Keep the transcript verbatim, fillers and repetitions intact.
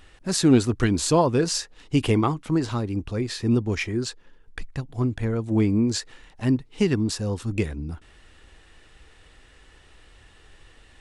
As soon as the prince saw this, he came out from his hiding place in the bushes, picked up one pair of wings, and hid himself again.